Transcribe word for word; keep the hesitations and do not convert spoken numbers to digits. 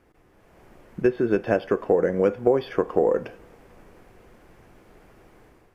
This is a test recording with VoiceRecord.